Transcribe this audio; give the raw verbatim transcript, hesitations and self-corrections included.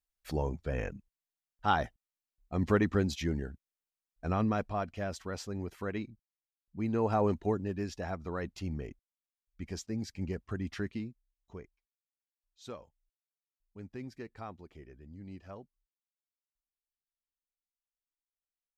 Flown fan. Hi, I'm Freddie Prinze Junior, and on my podcast, Wrestling with Freddie, we know how important it is to have the right teammate, because things can get pretty tricky quick. So, when things get complicated and you need help,